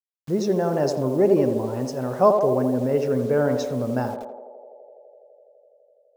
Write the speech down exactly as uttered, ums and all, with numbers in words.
These are known as meridian lines and are helpful when you're measuring bearings from a map.